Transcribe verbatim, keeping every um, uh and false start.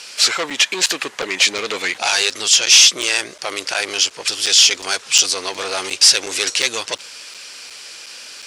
Sychowicz, Instytut Pamięci Narodowej. A jednocześnie pamiętajmy, że po dwudziestego trzeciego maja poprzedzono obradami Sejmu Wielkiego.